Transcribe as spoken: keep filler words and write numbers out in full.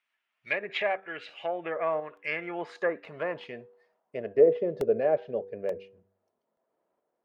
Many chapters hold their own annual state convention in addition to the national convention.